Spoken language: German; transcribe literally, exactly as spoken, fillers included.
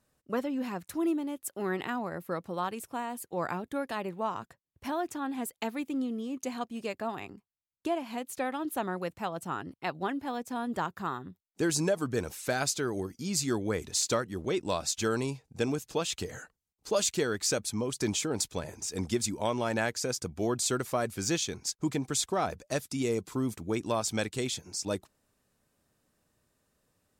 Whether you have twenty minutes or an hour for a Pilates class or outdoor guided walk, Peloton has everything you need to help you get going. Get a head start on summer with Peloton at one peloton dot com. There's never been a faster or easier way to start your weight loss journey than with PlushCare. PlushCare accepts most insurance plans and gives you online access to board-certified physicians who can prescribe F D A-approved weight loss medications like